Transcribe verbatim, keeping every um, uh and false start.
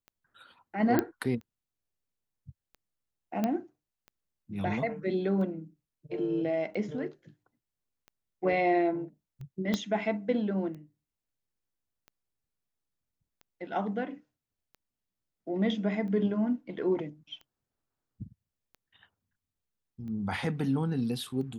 انا اوكي. انا يلا. بحب اللون الاسود، ومش بحب اللون الاخضر، ومش بحب اللون الاورنج. بحب اللون الاسود